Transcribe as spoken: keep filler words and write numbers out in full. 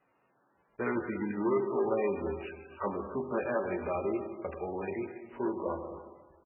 There is a universal language from the super everybody, but only forgotten.